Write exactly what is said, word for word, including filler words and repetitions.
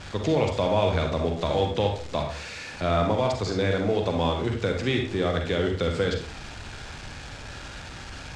Kuulostaa valheelta, mutta on totta. Mä vastasin eilen muutamaan yhteen twiittiin ainakin ja yhteen Facebook